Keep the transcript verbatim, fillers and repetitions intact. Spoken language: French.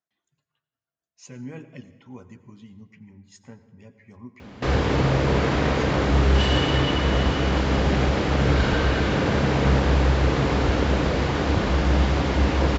Samuel Alito a déposé une opinion distincte mais appuyant l'opinion de la Cour.